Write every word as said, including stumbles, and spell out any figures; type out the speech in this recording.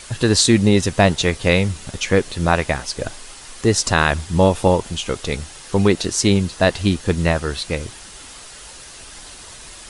After the Sudanese adventure came a trip to Madagascar, this time more fort constructing, from which it seemed that he could never escape.